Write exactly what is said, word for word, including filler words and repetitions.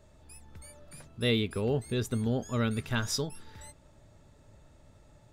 There you go. There's the moat around the castle.